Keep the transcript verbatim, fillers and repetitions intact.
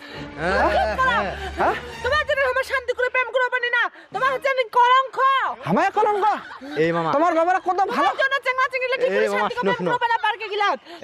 তোমার জন্য আমার শান্তি করে প্রেম করব না, তোমার হচ্ছে কলঙ্ক। আমার কলঙ্ক? এই মামা তোমার বাবারা কত ভালো জন্য চেঙ্গা চেঙ্গিলে ঠিক করে শান্তি করে প্রেম করব না, পার্কে গিলা।